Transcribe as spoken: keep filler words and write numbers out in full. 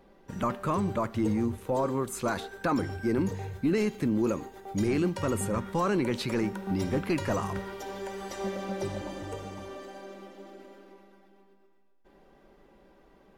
Dot com dot AU forward slash Tamil எனும் இணையத்தின் மூலம் மேலும் பல சிறப்பான நிகழ்ச்சிகளை நீங்கள் கேட்கலாம்.